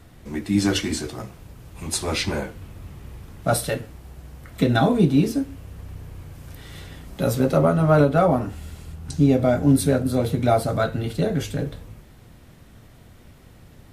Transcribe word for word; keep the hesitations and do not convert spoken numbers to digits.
Mit dieser Schließe dran. Und zwar schnell. Was denn? Genau wie diese? Das wird aber eine Weile dauern. Hier bei uns werden solche Glasarbeiten nicht hergestellt.